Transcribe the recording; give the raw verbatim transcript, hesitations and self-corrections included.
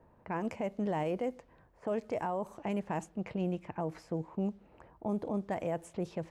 Krankheiten leidet, sollte auch eine Fastenklinik aufsuchen und unter ärztlicher